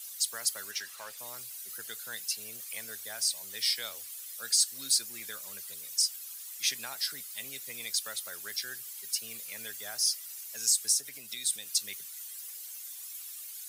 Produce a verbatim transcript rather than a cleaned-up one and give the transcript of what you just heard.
expressed by Richard Carthon, the Cryptocurrent team, and their guests on this show are exclusively their own opinions. You should not treat any opinion expressed by Richard, the team, and their guests as a specific inducement to make a